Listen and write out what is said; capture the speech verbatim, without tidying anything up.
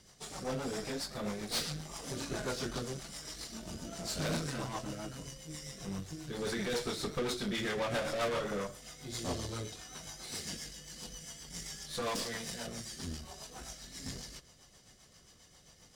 When are the guests coming? Is Professor coming? Mm. There was a guest who was supposed to be here one half hour ago. He's on the way. So, I mean, um,